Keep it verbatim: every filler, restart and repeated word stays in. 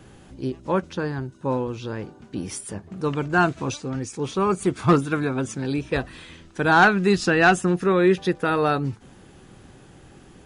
i očajan položaj pisca. Dobar dan, poštovani slušalci, pozdravlja vas Meliha Pravdić, a ja sam upravo iščitala